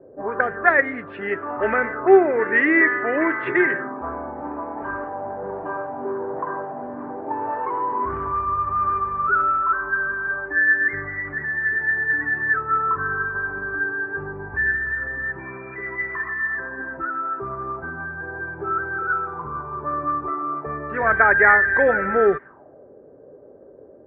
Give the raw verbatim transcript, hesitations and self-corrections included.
菩萨在一起，我们不离不弃。希望大家共沐